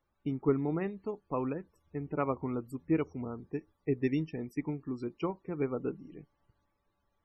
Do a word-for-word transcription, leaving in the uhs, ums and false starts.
In quel momento Paulette entrava con la zuppiera fumante e De Vincenzi concluse ciò che aveva da dire.